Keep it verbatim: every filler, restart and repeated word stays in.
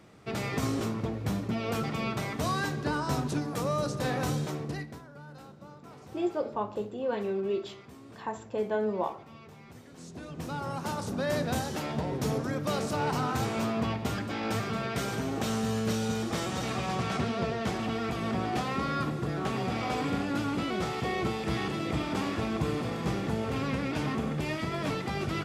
Please look for Katie when you reach Cuscaden Walk.